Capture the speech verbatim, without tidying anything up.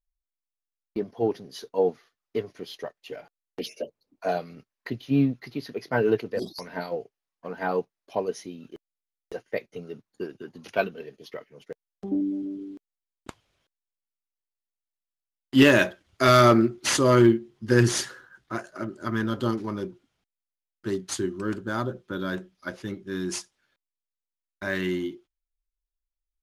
the importance of infrastructure. Um, could you could you sort of expand a little bit on how on how policy is affecting the the, the development of infrastructure in Australia? Yeah. Um, so there's, I, I mean, I don't want to be too rude about it, but I, I think there's a